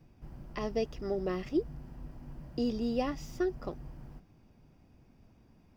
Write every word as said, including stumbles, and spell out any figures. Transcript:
avec mon mari il y a cinq ans.